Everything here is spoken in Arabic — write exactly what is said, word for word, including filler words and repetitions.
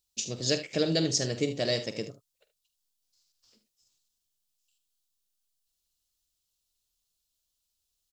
مش متذكر الكلام ده من سنتين ثلاثة كده.